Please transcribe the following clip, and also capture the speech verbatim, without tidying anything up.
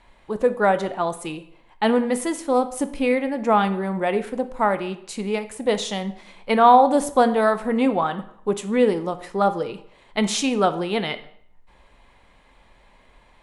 with a grudge at Elsie, and when Missus Phillips appeared in the drawing room ready for the party to the exhibition, in all the splendor of her new one, which really looked lovely, and she lovely in it,